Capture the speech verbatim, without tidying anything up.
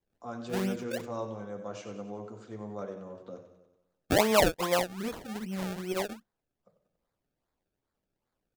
Angelina Jolie falan oynuyor başrolde. Morgan Freeman var yine orada. Allah Allah. Nasıl bilmiyorum ya?